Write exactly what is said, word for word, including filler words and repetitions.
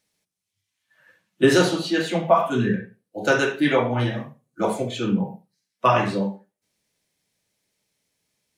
Les associations partenaires ont adapté leurs moyens, leur fonctionnement. Par exemple,